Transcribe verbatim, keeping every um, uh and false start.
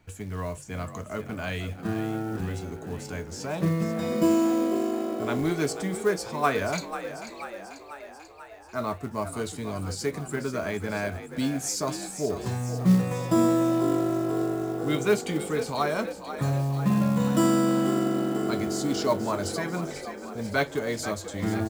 finger off, then I've got open A, the rest of the chords stay the same. And I move those two frets higher, and I put my first finger on the second fret of the A, then I have B sus four. Move those two frets higher, I get C sharp minor seventh, then back to A sus two,